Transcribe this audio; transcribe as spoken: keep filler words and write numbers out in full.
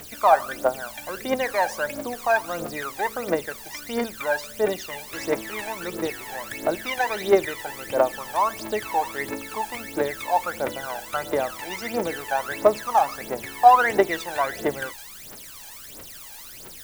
Card मिलता है। अल्टीने S F two five one zero waffle maker की स्टील ब्रश फिनिशिंग इसे एक प्रीमियम लुक देती है। अल्टीना का ये वेफल मेकर आपको non stick coated cooking plates offer करता है ताकि आप इजीली मजेदार वेफल्स बना सकें। पावर इंडिकेशन लाइट की मदद